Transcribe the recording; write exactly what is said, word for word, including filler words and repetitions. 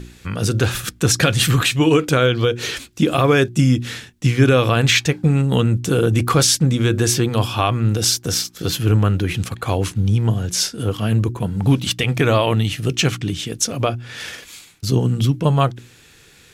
Also das, das kann ich wirklich beurteilen, weil die Arbeit, die die wir da reinstecken und äh, die Kosten, die wir deswegen auch haben, das das das würde man durch den Verkauf niemals äh, reinbekommen. Gut, ich denke da auch nicht wirtschaftlich jetzt, aber so ein Supermarkt,